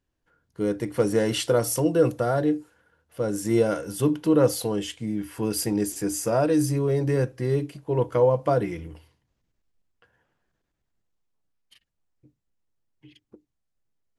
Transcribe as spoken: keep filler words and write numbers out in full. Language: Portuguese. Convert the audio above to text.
Que eu ia ter que fazer a extração dentária, fazer as obturações que fossem necessárias e eu ainda ia ter que colocar o aparelho.